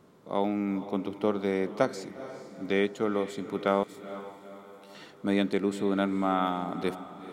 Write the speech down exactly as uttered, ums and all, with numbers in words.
a un conductor de taxi. De hecho, los imputados, mediante el uso de un arma de